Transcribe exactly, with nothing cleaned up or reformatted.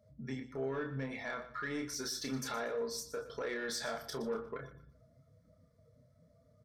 The board may have pre-existing tiles that players have to work with.